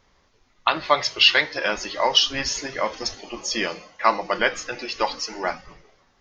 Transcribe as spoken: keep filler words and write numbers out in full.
Anfangs beschränkte er sich ausschließlich auf das Produzieren, kam aber letztendlich doch zum Rappen.